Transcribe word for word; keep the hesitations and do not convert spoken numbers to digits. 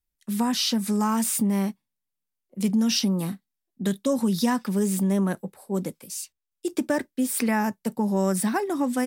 ваше власне відношення до того, як ви з ними обходитесь. І тепер після такого загального